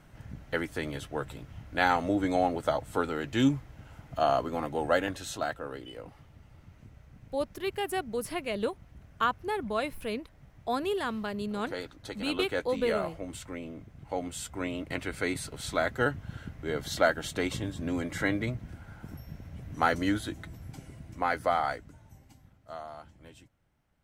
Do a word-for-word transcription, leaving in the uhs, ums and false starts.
everything is working. Now, moving on without further ado, uh, we're going to go right into Slacker Radio. পত্রিকা যা বোঝা গেল আপনার boyfriend Anil Ambani non, Vivek Oberoi. Home screen, home screen interface of Slacker. We have Slacker stations, new and trending. My music, my vibe. Uh,